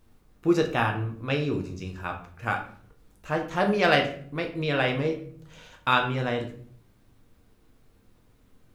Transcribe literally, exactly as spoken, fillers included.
ผู้จัดการไม่อยู่จริงๆครับถ้าถ้าถ้ามีอะไรไม่มีอะไรไม่อ่ามีอะไร